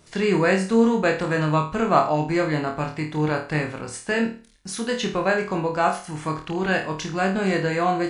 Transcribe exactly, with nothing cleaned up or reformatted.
Tri u Es-duru, Beethovenova prva objavljena partitura te vrste. Sudeći po velikom bogatstvu fakture, očigledno je da je on već